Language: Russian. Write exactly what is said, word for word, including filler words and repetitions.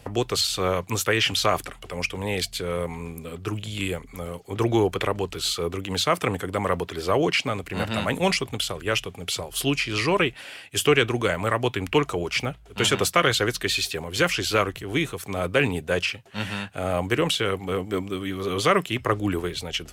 работа с настоящим соавтором, потому что у меня есть другие, другой опыт работы с другими соавторами, когда мы работали заочно, например, uh-huh. там он что-то написал, я что-то написал. В случае с Жорой история другая. Мы работаем только очно, то uh-huh. есть это старая советская система. Взявшись за руки, выехав на дальние дачи, uh-huh. беремся за руки и прогуливаясь, значит,